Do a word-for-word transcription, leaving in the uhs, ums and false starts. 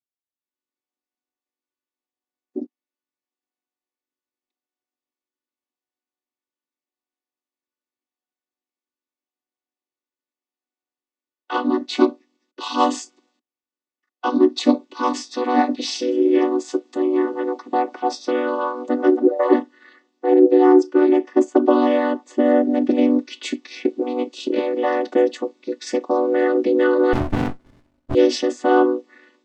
Ama çok past ama çok pastoral bir şey yansıttın ya. Ben o kadar pastoral olan demedim de. Benim biraz böyle kasaba hayatı, ne bileyim küçük minik evlerde çok yüksek olmayan binalar yaşasam